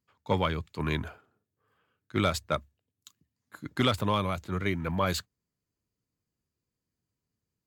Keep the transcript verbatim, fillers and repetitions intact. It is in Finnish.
kova juttu, niin kylästä, kylästä on aina lähtenyt rinne. Mais